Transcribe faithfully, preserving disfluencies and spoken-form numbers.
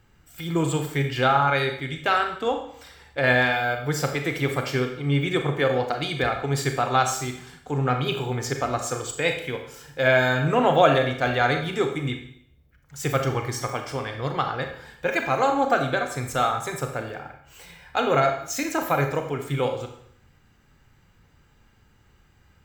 filosofeggiare più di tanto. Eh, voi sapete che io faccio i miei video proprio a ruota libera, come se parlassi con un amico, come se parlassi allo specchio. Eh, non ho voglia di tagliare i video, quindi se faccio qualche strafalcione è normale, perché parlo a ruota libera senza, senza tagliare. Allora, senza fare troppo il filosofo,